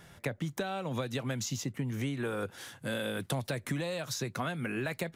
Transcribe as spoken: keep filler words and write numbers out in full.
capitale, on va dire, même si c'est une ville euh, tentaculaire, c'est quand même la capitale.